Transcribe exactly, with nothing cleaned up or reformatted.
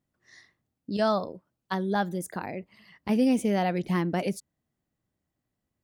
Yo, I love this card. I think I say that every time, but it's